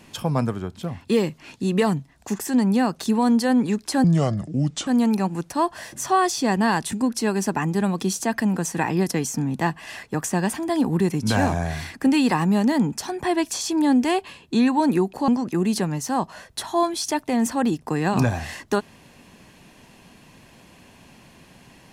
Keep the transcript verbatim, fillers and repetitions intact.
처음 만들어졌죠? 예, 이 면, 국수는요. 기원전 육천 년, 오천 년경부터 서아시아나 중국 지역에서 만들어 먹기 시작한 것으로 알려져 있습니다. 역사가 상당히 오래됐죠. 네. 근데 이 라면은 천팔백칠십 년대 일본 요코 한국 요리점에서 처음 시작되는 설이 있고요. 네. 또